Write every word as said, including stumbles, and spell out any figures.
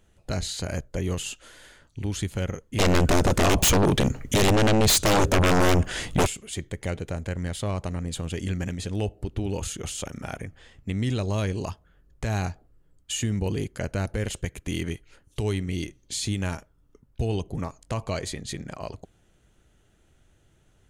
tässä, että jos Lucifer ilmentää tätä absoluutin ilmenemistä ja tavallaan, jos sitten käytetään termiä saatana, niin se on se ilmenemisen lopputulos jossain määrin, niin millä lailla tämä symboliikka ja tämä perspektiivi toimii sinä polkuna takaisin sinne alkuun?